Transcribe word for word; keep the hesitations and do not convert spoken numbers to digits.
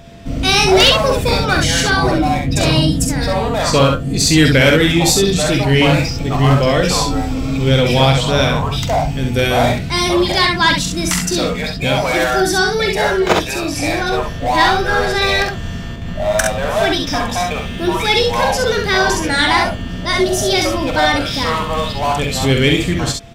And they perform a show in the daytime. So you see your battery usage, the green, the green bars. We gotta watch that, and then. And we gotta watch this too. Yeah. It goes all the way down to zero. Power goes out. Footy comes. When Footy comes when the power's not out, that means he has robotic power. Yeah, so we have eighty-three percent.